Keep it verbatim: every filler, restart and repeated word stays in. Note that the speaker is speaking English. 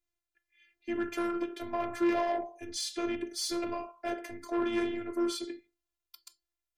He returned to Montreal and studied cinema at Concordia University.